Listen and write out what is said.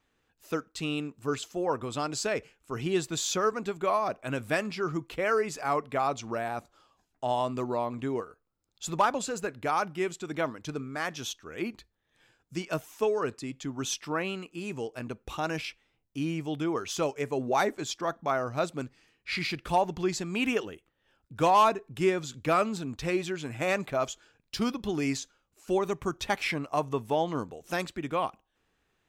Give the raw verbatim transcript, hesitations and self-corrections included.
thirteen verse four goes on to say, "For he is the servant of God, an avenger who carries out God's wrath on the wrongdoer." So the Bible says that God gives to the government, to the magistrate, the authority to restrain evil and to punish evildoers. So if a wife is struck by her husband, she should call the police immediately. God gives guns and tasers and handcuffs to the police for the protection of the vulnerable. Thanks be to God.